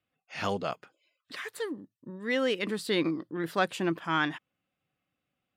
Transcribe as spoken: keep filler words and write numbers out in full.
held up. That's a really interesting reflection upon